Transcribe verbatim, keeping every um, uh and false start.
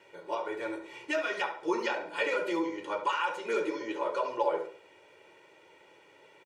話俾你聽啦，因為日本人喺呢個釣魚台霸佔呢個釣魚台咁耐。